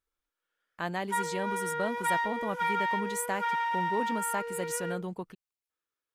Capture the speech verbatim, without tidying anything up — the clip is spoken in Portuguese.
Análises de ambos os bancos apontam a Pvida como destaque, com Goldman Sachs adicionando um co